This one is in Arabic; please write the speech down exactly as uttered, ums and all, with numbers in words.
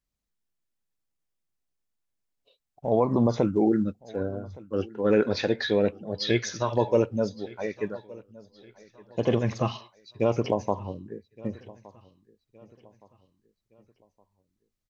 هو برضه المثل بيقول ما ت- ولا ت- ولا ما تشاركش ولا ما تشاركش صاحبك ولا تناسبه حاجة كده. ده تقريبا صح، شكلها تطلع صح ولا ايه؟